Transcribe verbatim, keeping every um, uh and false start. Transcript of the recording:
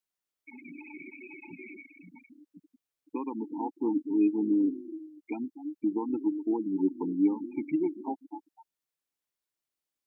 So, da muss auch so, so eine ganz, ganz besondere Vorliebe von mir. Für viele ist auch